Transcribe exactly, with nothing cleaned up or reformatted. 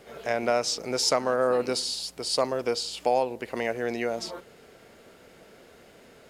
And, uh, and this summer, or this, this summer, this fall, it'll be coming out here in the U S